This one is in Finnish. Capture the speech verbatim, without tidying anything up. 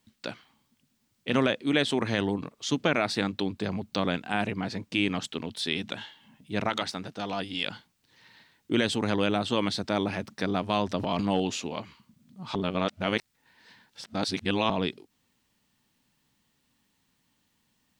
En ole yleisurheilun superasiantuntija, mutta olen äärimmäisen kiinnostunut siitä ja rakastan tätä lajia. Yleisurheilu elää Suomessa tällä hetkellä valtavaa nousua.